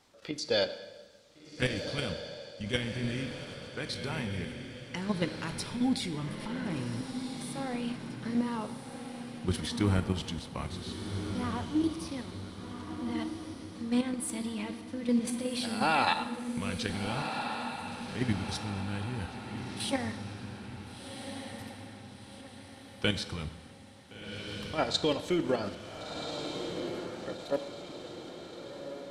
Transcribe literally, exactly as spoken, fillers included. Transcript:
Pete's dead. Hey, Clem, you got anything to eat? Beck's dying here. Alvin, I told you I'm fine. Sorry, I'm out. Wish we still had those juice boxes. Yeah, me too. That man said he had food in the station. Ah! Mind checking it out? Maybe we can spend the night here. Sure. Thanks, Clem. Alright, let's go on a food run.